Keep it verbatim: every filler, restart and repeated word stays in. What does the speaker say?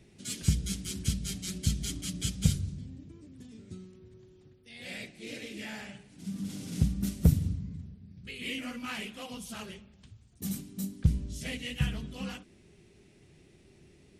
Te quería. Vino el mágico González. Se llenaron todas las...